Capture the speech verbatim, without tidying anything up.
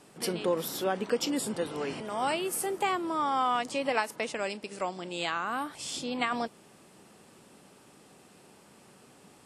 Întors, adică cine sunteți voi? Noi suntem uh, cei de la Special Olympics România și ne-am